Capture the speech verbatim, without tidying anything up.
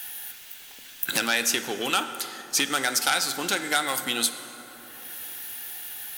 Dann war jetzt hier Corona. Sieht man ganz klar, es ist runtergegangen auf minus